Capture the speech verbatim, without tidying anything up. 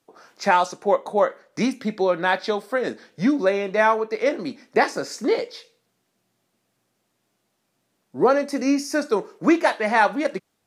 child support court, these people are not your friends. You laying down with the enemy. That's a snitch. Run into these systems. We got to have, we have to